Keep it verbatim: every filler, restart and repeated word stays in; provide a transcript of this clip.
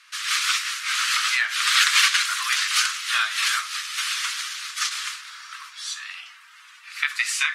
Yeah, yeah, I believe it too. Yeah, you do. Let's see. fifty-six.